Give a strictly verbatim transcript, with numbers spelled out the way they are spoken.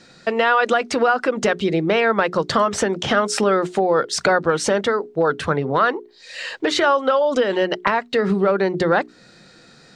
And now I'd like to welcome Deputy Mayor Michael Thompson, Councillor for Scarborough Centre, Ward twenty-one, Michelle Nolden, an actor who wrote and directed